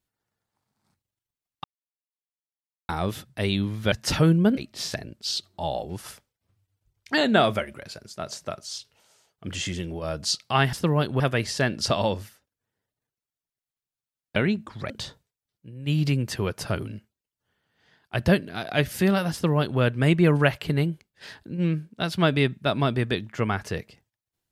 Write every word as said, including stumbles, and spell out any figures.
have a atonement sense of... Eh, no, a very great sense. That's... that's. I'm just using words. I have the right... We have a sense of... very great needing to atone. I don't. I feel like that's the right word. Maybe a reckoning. Mm, that's might be a, that might be a bit dramatic.